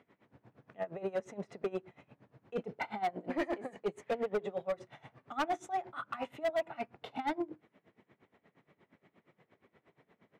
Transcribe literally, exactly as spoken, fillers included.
Uh, video seems to be, it depends. It's, it's, it's individual horse. Honestly, I feel like I can